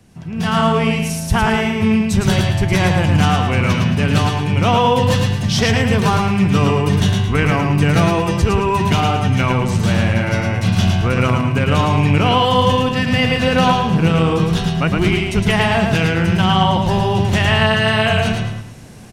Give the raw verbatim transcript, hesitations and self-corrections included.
Now it's time to make together. Now we're on the long road, sharing the one load. We're on the road to God knows where. We're on the long road, it may be the wrong road, but we together now hold